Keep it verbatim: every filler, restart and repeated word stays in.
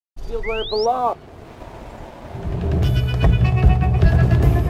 Feels where it belongs.